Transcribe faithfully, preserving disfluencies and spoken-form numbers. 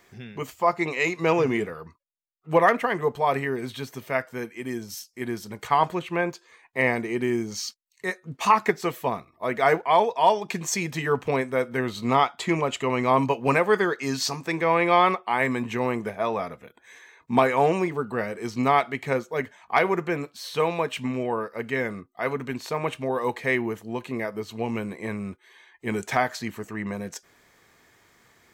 hmm. with fucking eight millimeter. What I'm trying to applaud here is just the fact that it is it is an accomplishment, and it is it, pockets of fun. Like I, I'll I'll concede to your point that there's not too much going on, but whenever there is something going on, I'm enjoying the hell out of it. My only regret is not because, like, I would have been so much more. Again, I would have been so much more okay with looking at this woman in in a taxi for three minutes.